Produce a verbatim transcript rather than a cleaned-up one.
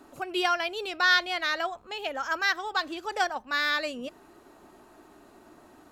คนเดียวอะไรนี่ในบ้านเนี่ยนะแล้วไม่เห็นหรออาม่าเขาก็บางทีก็เดินออกมาอะไรอย่างงี้